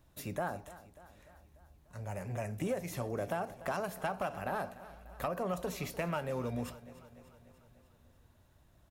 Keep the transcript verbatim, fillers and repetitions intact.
amb garanties i seguretat, cal estar preparat. Cal que el nostre sistema neuromuscular